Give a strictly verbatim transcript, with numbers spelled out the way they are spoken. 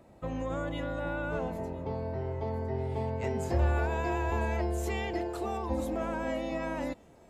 Someone you loved, and I tend to close my eyes.